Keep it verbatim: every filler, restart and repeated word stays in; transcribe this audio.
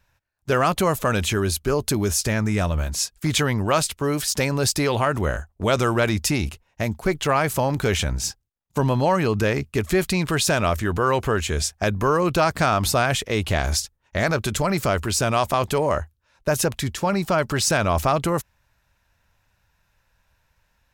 Their outdoor furniture is built to withstand the elements, featuring rust-proof stainless steel hardware, weather-ready teak, and quick-dry foam cushions. For Memorial Day, get fifteen percent off your Burrow purchase at burrow.com slash ACAST and up to twenty-five percent off outdoor. That's up to twenty-five percent off outdoor.